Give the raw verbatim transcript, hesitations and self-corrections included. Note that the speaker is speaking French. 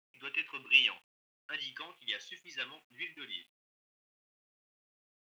doit être brillant, indiquant qu'il y a suffisamment d'huile d'olive.